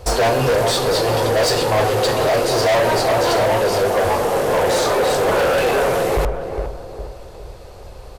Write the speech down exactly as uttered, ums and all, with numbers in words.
Dann, und das lasse ich mal den Titel anzusagen, das kann sich dann wieder selber aussuchen.